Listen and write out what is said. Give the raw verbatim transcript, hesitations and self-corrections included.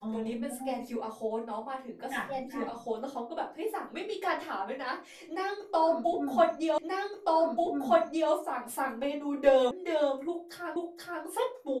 อ๋เดี๋ยวนี้มันสแกอน คิว อาร์ code เนาะมาถึงก็สค่ะแกน ใช่ คิว อาร์ code แล้วเขาก็แบบเฮ้ยสั่งไม่มีการถามเลยนะ นั่งโต๊ะปุ๊บอืมคนเดียว นั่งโต๊ะปุ๊บอืมคนเดียวสั่งสั่งเมนูเดิมเดิมทุกครั้งทุกครั้งเส้นหมู